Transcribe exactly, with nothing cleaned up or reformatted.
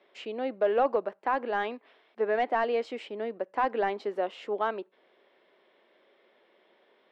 שינוי בלוגו, בטאגליין, ובאמת היה לי איזשהו שינוי בטאגליין, שזה השורה מת...